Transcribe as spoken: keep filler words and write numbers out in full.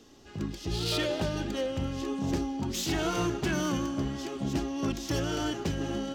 Sure do, sure do.